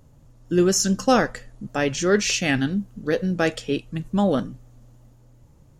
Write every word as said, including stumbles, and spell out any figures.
Lewis and Clark by George Shannon, written by Kate McMullen.